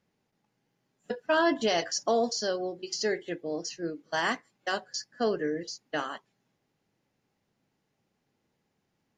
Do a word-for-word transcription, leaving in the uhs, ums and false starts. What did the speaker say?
The projects also will be searchable through black ducks coders dot